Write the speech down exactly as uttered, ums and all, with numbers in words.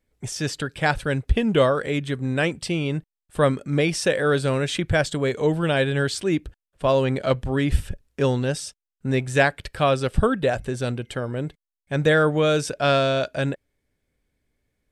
Sister Catherine Pindar, age of nineteen, from Mesa, Arizona. She passed away overnight in her sleep following a brief illness, and the exact cause of her death is undetermined. And there was uh, an